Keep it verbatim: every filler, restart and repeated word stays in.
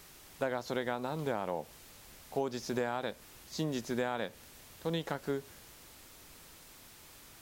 だがそれが何であろう、口実であれ真実であれ、とにかく